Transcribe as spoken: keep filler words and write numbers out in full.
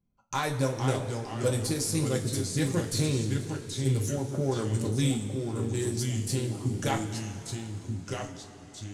I don't know, I don't but know. it just seems but like it it's a different like team, different team in the fourth quarter with the lead. There's the team who got